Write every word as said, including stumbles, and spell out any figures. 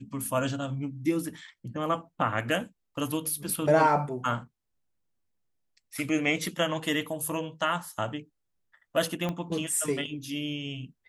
E por fora eu já tava, meu Deus. Então ela paga para as outras pessoas não Brabo. gostar. Simplesmente para não querer confrontar, sabe? Eu acho que tem um pouquinho Putz, sei. também de